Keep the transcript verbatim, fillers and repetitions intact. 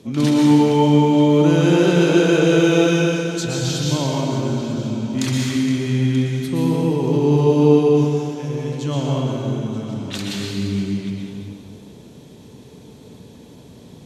نور چشمان بی تو ای جان